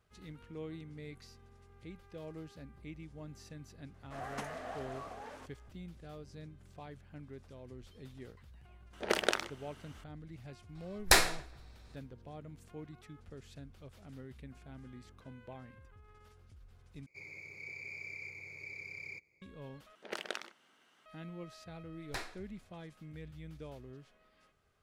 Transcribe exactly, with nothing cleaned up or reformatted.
Employee makes eight dollars and eighty-one cents an hour or fifteen thousand five hundred dollars a year. The Walton family has more wealth than the bottom forty-two percent of American families combined. In annual salary of thirty-five million dollars